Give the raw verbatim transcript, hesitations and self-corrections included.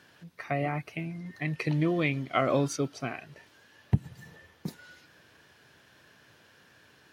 Kayaking and canoeing are also planned.